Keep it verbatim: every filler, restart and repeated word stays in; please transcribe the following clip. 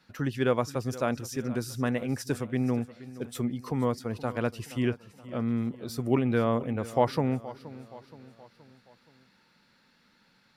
natürlich wieder was, was uns da interessiert, und das ist meine engste Verbindung äh, zum E-Commerce, weil ich da relativ viel ähm, sowohl in der, in der Forschung